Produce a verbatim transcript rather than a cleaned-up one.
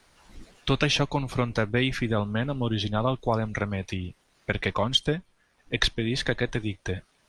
Tot això confronta bé i fidelment amb l'original al qual em remet i, perquè conste, expedisc aquest edicte.